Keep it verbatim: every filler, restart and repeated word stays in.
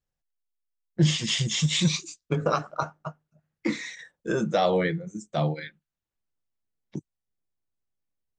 Eso está bueno, eso está bueno.